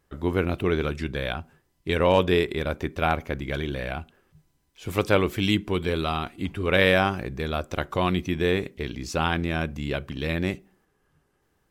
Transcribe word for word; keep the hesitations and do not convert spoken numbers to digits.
governatore della Giudea, Erode era tetrarca di Galilea, suo fratello Filippo della Iturea e della Traconitide e Lisania di Abilene,